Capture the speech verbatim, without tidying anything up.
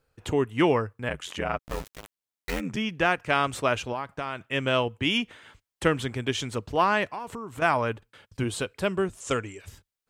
toward your next job. Indeed.com slash locked on MLB. Terms and conditions apply. Offer valid through September thirtieth.